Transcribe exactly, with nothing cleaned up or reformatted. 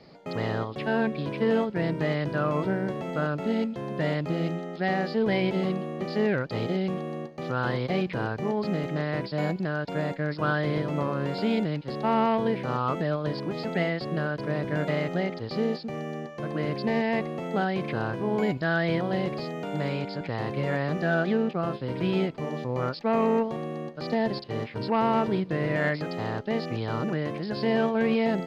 Twelve chunky children bend over, bumping, bending, vacillating, it's irritating. Friday chuckles, knickknacks and nutcrackers, while Moy seeming to polish off Ellis with the best nutcracker eclecticism. A quick snack, light chuckle in dialects, makes a jacker and a eutrophic vehicle for a stroll. A statistician suavely bears a tapestry on which is a celery and